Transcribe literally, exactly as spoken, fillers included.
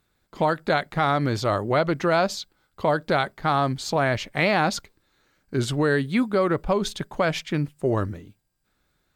Clark dot com is our web address. Clark dot com slash ask is where you go to post a question for me.